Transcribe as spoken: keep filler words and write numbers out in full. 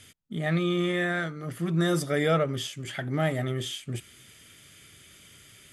يعني المفروض ان هي صغيرة، مش مش حجمها، يعني مش مش